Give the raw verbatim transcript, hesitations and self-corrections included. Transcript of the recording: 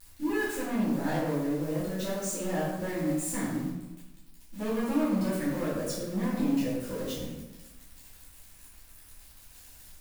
Not from any rivalry with or jealousy of Byrne and Son. They revolve in different orbits with no danger of collision.